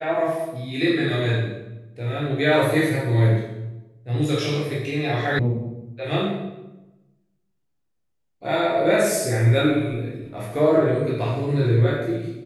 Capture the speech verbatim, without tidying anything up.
بيعرف يلم مواده، تمام، وبيعرف يفهم مواده. نموذج شاطر في الكيمياء او حاجه. تمام. فبس يعني ده ال- الافكار اللي ممكن تحضرنا دلوقتي.